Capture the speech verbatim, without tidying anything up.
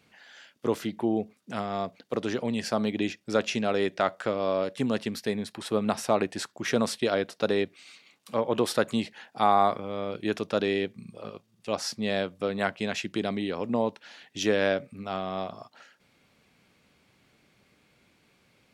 profíků, protože oni sami, když začínali, tak tímhletím stejným způsobem nasáli ty zkušenosti a je to tady od ostatních a je to tady vlastně v nějaké naší pyramidě hodnot, že